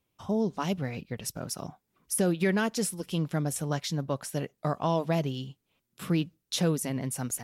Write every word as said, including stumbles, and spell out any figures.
whole library at your disposal. So you're not just looking from a selection of books that are already pre-chosen in some sense.